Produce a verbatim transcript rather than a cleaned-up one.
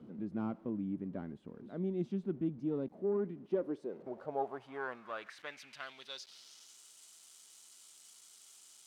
does not believe in dinosaurs. I mean, it's just a big deal. Like, Cord Jefferson will come over here and, like, spend some time with us.